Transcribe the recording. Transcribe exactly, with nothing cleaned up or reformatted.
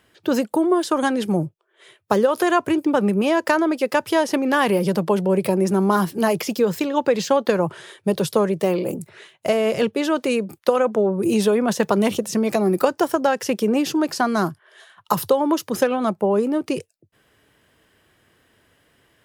του δικού μας οργανισμού. Παλιότερα, πριν την πανδημία, κάναμε και κάποια σεμινάρια για το πώς μπορεί κανείς να, μάθ, να εξοικειωθεί λίγο περισσότερο με το storytelling. Ε, ελπίζω ότι τώρα που η ζωή μας επανέρχεται σε μια κανονικότητα θα τα ξεκινήσουμε ξανά. Αυτό όμως που θέλω να πω είναι ότι